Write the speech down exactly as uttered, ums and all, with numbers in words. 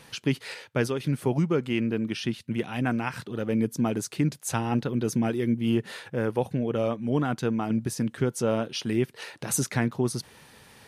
Sprich, bei solchen vorübergehenden Geschichten wie einer Nacht oder wenn jetzt mal das Kind zahnt und das mal irgendwie äh, Wochen oder Monate mal ein bisschen kürzer schläft, das ist kein großes